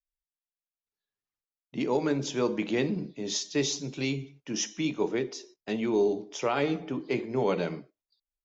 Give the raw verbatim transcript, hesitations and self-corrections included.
The omens will begin insistently to speak of it, and you will try to ignore them.